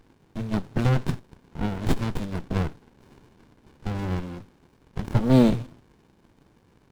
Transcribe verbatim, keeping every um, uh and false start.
in your blood or it's not in your blood. Um, and for me,